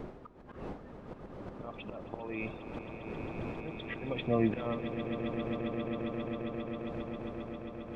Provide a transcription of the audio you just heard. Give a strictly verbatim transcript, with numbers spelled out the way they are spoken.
After that poly, it's pretty much nearly done.